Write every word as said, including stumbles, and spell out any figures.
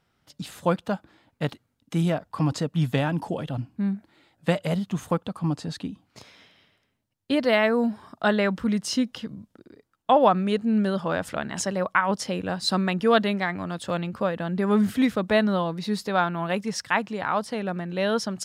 I frygter, at det her kommer til at blive værre end korridoren. Mm. Hvad er det, du frygter kommer til at ske? Et er jo at lave politik over midten med højrefløjen, altså lave aftaler, som man gjorde dengang under Thorning-Korridoren. Det var vi fly forbandet over. Vi synes, det var nogle rigtig skrækkelige aftaler, man lavede, som